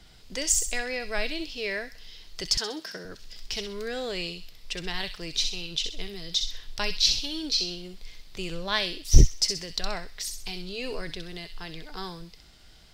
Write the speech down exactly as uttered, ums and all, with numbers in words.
This area right in here, the tone curve, can really dramatically change your image by changing the lights to the darks, and you are doing it on your own.